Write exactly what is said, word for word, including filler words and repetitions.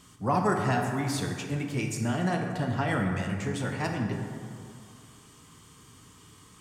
Robert Half research indicates nine out of ten hiring managers are having to